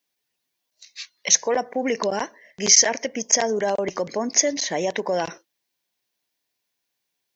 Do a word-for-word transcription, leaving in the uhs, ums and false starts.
Eskola publikoa gizarte pitzadura hori konpontzen saiatuko da.